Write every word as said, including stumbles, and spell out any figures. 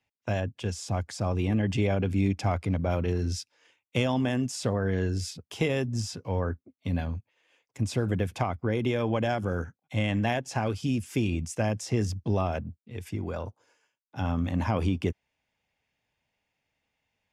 that just sucks all the energy out of you, talking about his ailments or his kids or, you know, conservative talk radio, whatever. And that's how he feeds. That's his blood, if you will, um, and how he gets